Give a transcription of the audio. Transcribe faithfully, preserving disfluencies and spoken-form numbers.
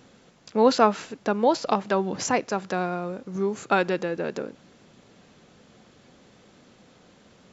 most of the most of the w- sides of the roof uh the the the, the